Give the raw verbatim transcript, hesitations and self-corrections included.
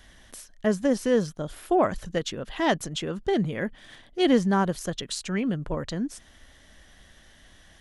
As this is the fourth that you have had since you have been here, it is not of such extreme importance.